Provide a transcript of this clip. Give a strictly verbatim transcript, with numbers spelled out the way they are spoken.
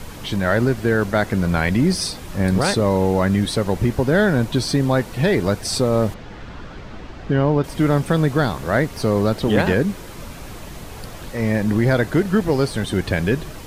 there. I lived there back in the nineties, and right. so I knew several people there, and it just seemed like, hey, let's, uh, you know, let's do it on friendly ground, right? So that's what yeah. we did. And we had a good group of listeners who attended.